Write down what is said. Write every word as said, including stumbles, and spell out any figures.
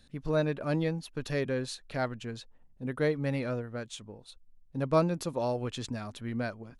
He planted onions, potatoes, cabbages, and a great many other vegetables, in abundance of all which is now to be met with.